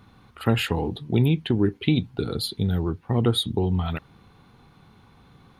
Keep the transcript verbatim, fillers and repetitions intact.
threshold, we need to repeat this in a reproducible manner.